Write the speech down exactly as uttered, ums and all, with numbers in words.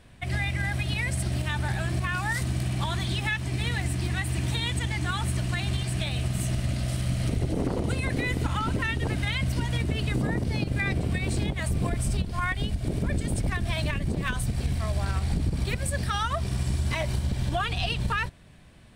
Generator over here, so we have our own power. All that you have to do is give us the kids and adults to play these games. We are good for all kinds of events, whether it be your birthday, graduation, a sports team party, or just to come hang out at your house with you for a while. Give us a call at one eight five